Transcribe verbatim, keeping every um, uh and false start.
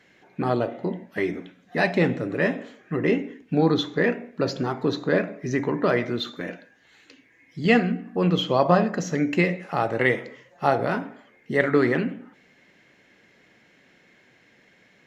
ನಾಲ್ಕು ಐದು. ಯಾಕೆ ಅಂತಂದರೆ ನೋಡಿ, ಮೂರು ಸ್ಕ್ವೇರ್ ಪ್ಲಸ್ ನಾಲ್ಕು ಸ್ಕ್ವೇರ್ ಇಸ್ ಈಕ್ವಲ್ ಟು ಐದು ಸ್ಕ್ವೇರ್. ಎನ್ ಒಂದು ಸ್ವಾಭಾವಿಕ ಸಂಖ್ಯೆ ಆದರೆ ಆಗ ಎರಡು ಎನ್